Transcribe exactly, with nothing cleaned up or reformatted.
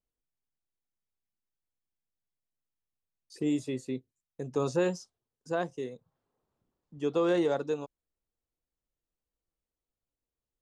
Sí, sí, sí. Entonces, ¿sabes qué? Yo te voy a llevar de nuevo.